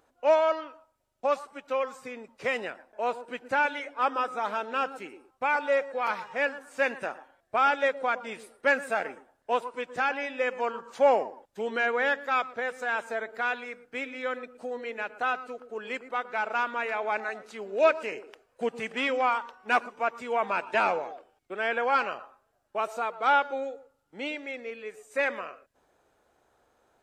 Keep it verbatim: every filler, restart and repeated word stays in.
All hospitals in Kenya, hospitali ama zahanati, pale kwa health center, pale kwa dispensary, hospitali level four, tumeweka pesa ya serikali bilioni kumi na tatu kulipa gharama ya wananchi wote kutibiwa na kupatiwa madawa. Tunaelewana? Kwa sababu mimi nilisema